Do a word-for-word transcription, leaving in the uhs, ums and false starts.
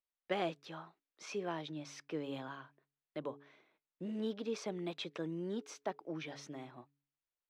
Péťo, jsi vážně skvělá. Nebo nikdy jsem nečetl nic tak úžasného.